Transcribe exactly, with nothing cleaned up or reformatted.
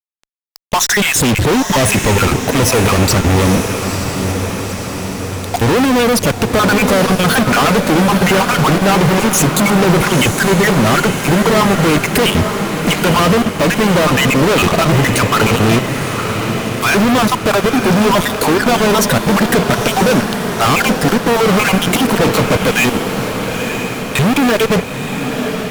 செய்திகள் வாசிப்பவர் Kulasekaram Shanmugam. Corona virus கட்டுப்பாடுகள் காரணமாக நாடு திரும்ப முடியாமல் வெளிநாடுகளில் சிக்கியுள்ளவர்கள் எத்தனை பேர் நாடு திரும்பலாம் என்ற எண்ணிக்கை இந்த மாதம் பதினைந்தாம் தேதி முதல் அதிகரிக்கப்படுகிறது. அதிகமாக பரவும் புதிய வகை கொரோனா வைரஸ் கண்டுபிடிக்கப்பட்டவுடன் நாடு திரும்புபவர்கள் எண்ணிக்கை குறைக்கப்பட்டது. இன்று நடைபெற்ற